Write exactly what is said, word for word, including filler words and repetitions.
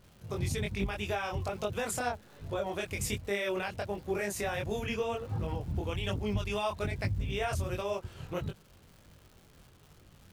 Condiciones climáticas un tanto adversas, podemos ver que existe una alta concurrencia de público, los puconinos muy motivados con esta actividad, sobre todo nuestros